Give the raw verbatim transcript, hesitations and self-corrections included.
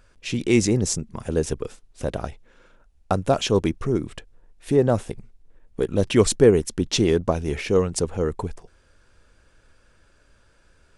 "She is innocent, my Elizabeth," said I, "and that shall be proved. Fear nothing, but let your spirits be cheered by the assurance of her acquittal."